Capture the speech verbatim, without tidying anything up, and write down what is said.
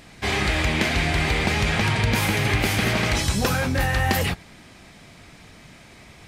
We're mad.